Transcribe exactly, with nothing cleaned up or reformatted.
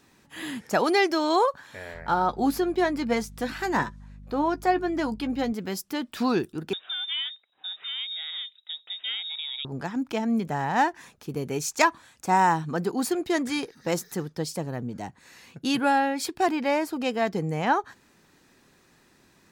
자, 오늘도 네. 어, 웃음 편지 베스트 하나, 또 짧은데 웃긴 편지 베스트 둘, 이렇게 분과 함께 합니다. 기대되시죠? 자, 먼저 웃음 편지 베스트부터 시작을 합니다. 일월 십팔일에 소개가 됐네요.